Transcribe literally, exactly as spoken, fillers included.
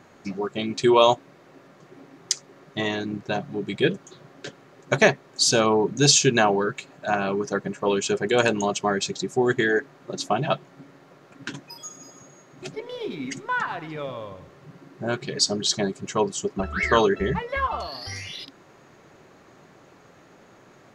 working too well, and that will be good. Okay, so this should now work uh, with our controller. So if I go ahead and launch Mario sixty-four here, let's find out. It's me, Mario. Okay, so I'm just going to control this with my controller here. Hello.